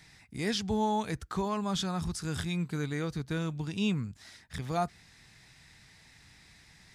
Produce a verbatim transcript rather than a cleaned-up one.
יש בו את כל מה שאנחנו צריכים כדי להיות יותר בריאים. חברת